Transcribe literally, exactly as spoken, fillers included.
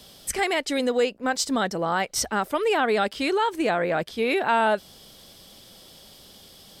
This came out during the week, much to my delight, uh, from the R E I Q. Love the R E I Q. Uh,